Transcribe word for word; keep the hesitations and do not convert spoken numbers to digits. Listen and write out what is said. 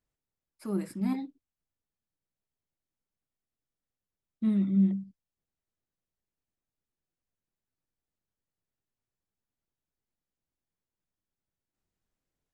そうですね。うんうん。